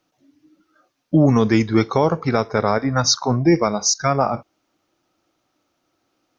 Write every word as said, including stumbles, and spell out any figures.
Uno dei due corpi laterali nascondeva la scala a